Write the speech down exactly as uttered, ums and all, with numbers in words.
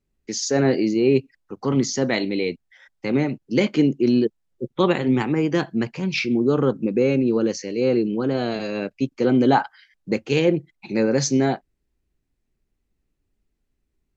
في السنه إذا ايه في القرن السابع الميلادي. تمام. لكن ال- الطابع المعماري ده ما كانش مجرد مباني ولا سلالم ولا في الكلام ده، لا. ده كان احنا درسنا